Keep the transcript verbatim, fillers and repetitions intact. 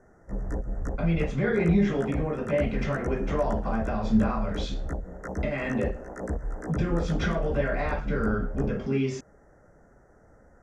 I mean, it's very unusual if you go to the bank and try to withdraw five thousand dollars. And there was some trouble there after with the police.